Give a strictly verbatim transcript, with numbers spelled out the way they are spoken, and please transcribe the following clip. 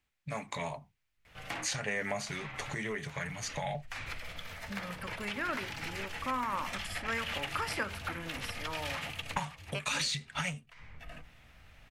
なんか、されます得意料理とかありますか？うん、得意料理っていうか、私はよくお菓子を作るんですよ。あ、お菓子、はい。